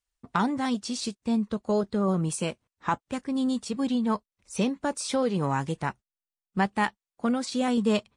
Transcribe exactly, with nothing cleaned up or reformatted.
安打いち失点と好投を見せ、はっぴゃくににちぶりの先発勝利を挙げた。また、この試合で